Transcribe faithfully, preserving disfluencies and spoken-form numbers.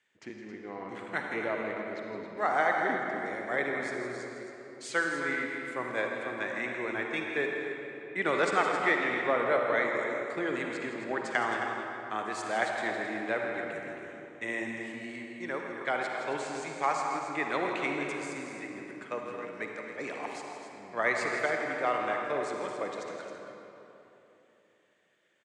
continuing on without making this move. Right, I agree with you, man. Right, it was it was certainly from that from that angle, and I think that you know let's not forget. You, know, you brought it up, right? Like, clearly, he was given more talent uh, this last year than he had ever been given, and he you know got as close as he possibly could get. No one came into the season thinking the Cubs were going to make the playoffs, right? So the fact that he got him that close, it was quite just a